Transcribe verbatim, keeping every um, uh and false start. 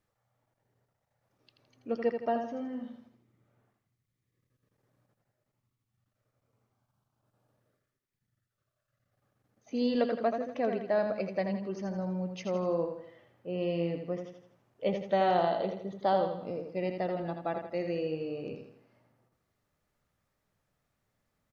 Lo que pasa, sí, lo que pasa es que ahorita están impulsando mucho, eh, pues, esta, este estado, eh, Querétaro, en la parte de